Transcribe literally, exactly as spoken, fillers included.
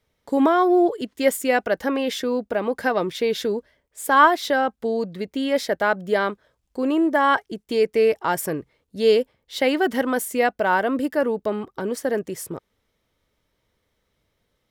कुमावू इत्यस्य प्रथमेषु प्रमुखवंशेषु सा.श.पू. द्वितीयशताब्द्यां कुनिन्दा इत्येते आसन्, ये शैवधर्मस्य प्रारम्भिकरूपम् अनुसरन्ति स्म।